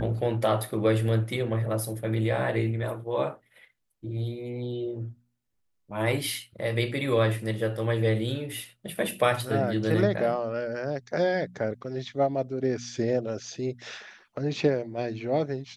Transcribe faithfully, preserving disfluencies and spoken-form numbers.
É um contato que eu gosto de manter, uma relação familiar, ele e minha avó. E mas é bem periódico, né? Eles já estão mais velhinhos, mas faz parte da Ah, vida, que né, cara? legal, né? É, é, cara, quando a gente vai amadurecendo assim, quando a gente é mais jovem, a gente